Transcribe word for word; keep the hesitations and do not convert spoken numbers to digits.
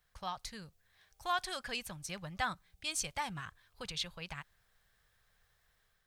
Clause two，Clause two 可以总结文档、编写代码，或者是回答